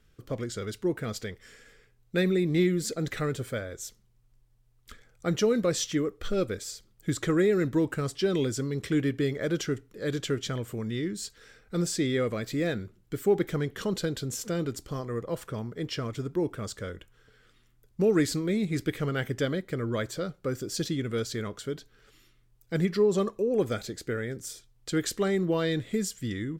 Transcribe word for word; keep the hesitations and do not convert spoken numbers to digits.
of public service broadcasting, namely news and current affairs. I'm joined by Stuart Purvis, whose career in broadcast journalism included being editor of, editor of Channel four News and the C E O of I T N, before becoming content and standards partner at Ofcom in charge of the broadcast code. More recently, he's become an academic and a writer, both at City University and Oxford, and he draws on all of that experience to explain why, in his view,